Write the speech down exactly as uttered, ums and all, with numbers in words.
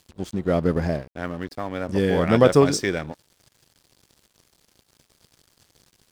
sneaker I've ever had. I remember you telling me that before. Yeah, remember I, I told you? I see them.